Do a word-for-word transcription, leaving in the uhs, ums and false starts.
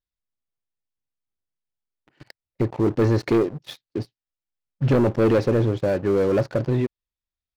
Qué cool, pues es que pues, yo no podría hacer eso, o sea, yo veo las cartas y yo,